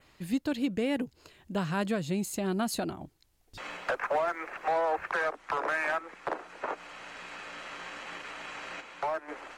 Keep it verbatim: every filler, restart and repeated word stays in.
Vitor Ribeiro, da Rádio Agência Nacional. It's one small step for man, one